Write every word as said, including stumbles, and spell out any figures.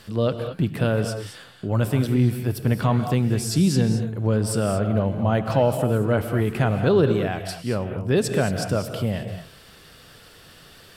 look, because one of the things we've, it's been a common thing this season was, uh, you know, my call for the Referee Accountability Act. You know, this kind of stuff can't.